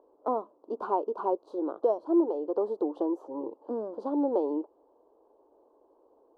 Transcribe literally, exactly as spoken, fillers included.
嗯，一胎一胎制嘛，对，他们每一个都是独生子女，嗯，可是他们每一